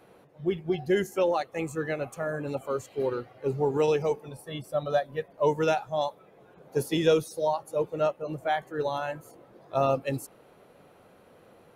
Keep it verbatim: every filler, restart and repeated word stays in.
we, we do feel like things are going to turn in the first quarter, as we're really hoping to see some of that get over that hump, to see those slots open up on the factory lines. Um, and